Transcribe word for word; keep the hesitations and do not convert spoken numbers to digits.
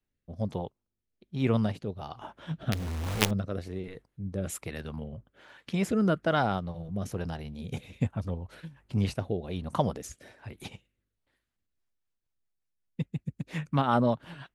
本当、いろんな人が、あの、いろんな形で出すけれども、気にするんだったら、あの、まあ、それなりにあの、気にした方がいいのかもです。はい。まあ、あの、